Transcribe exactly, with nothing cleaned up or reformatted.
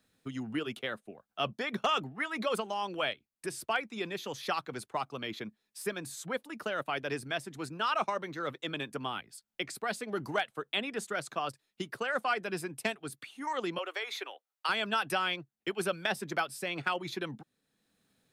who you really care for. A big hug really goes a long way. Despite the initial shock of his proclamation, Simmons swiftly clarified that his message was not a harbinger of imminent demise. Expressing regret for any distress caused, he clarified that his intent was purely motivational. I am not dying. It was a message about saying how we should embrace